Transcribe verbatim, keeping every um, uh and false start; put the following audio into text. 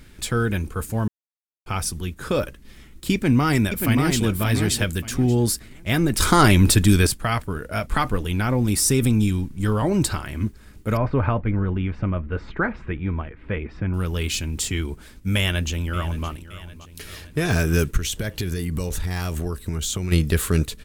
heard and perform possibly could. Keep in mind that Keep financial mind that advisors financial, have the financial. tools and the time to do this proper uh, properly, not only saving you your own time, but also helping relieve some of the stress that you might face in relation to managing your managing own money. Your own money. Yeah, the perspective that you both have working with so many different